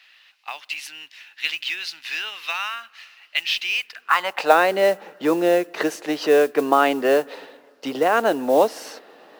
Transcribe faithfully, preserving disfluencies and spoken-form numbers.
auch diesem religiösen Wirrwarr, entsteht eine kleine, junge christliche Gemeinde, die lernen muss,